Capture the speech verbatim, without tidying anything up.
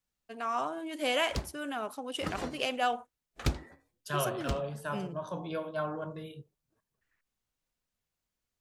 Nó như thế đấy, chứ là không có chuyện nó không thích em đâu. Trời ơi, sao ừ. chúng nó không yêu nhau luôn đi.